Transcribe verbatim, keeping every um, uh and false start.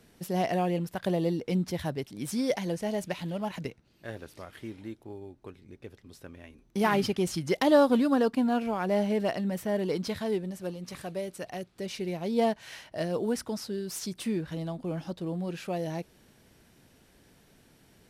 بس الهيئة العليا المستقلة للانتخابات الإيزي. أهلا وسهلا، صباح النور، مرحبا. أهلا، صباح الخير ليك وكل كافة المستمعين. يعيشك يا سيدي. ألوغ اليوم لو كان نرجع على هذا المسار الانتخابي بالنسبة للانتخابات التشريعية، ويسكون سو سيتو، خلينا نقول نحط الأمور شوية هكا